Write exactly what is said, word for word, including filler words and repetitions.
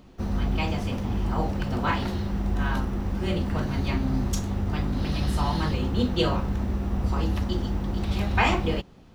มันใกล้จะเสร็จแล้วแต่ว่าเพื่อนอีกคนมันยังมันมันยังซ้อมมาเลยนิดเดียวอ่ะขออีกอีกอีกแค่แป๊บเดียว